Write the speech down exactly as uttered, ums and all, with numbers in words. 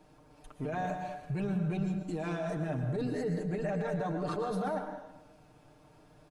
بال بال يا إمام بالأداء ده والإخلاص ده